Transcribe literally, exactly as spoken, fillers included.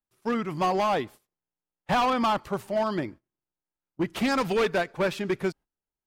fruit of my life? How am I performing? We can't avoid that question because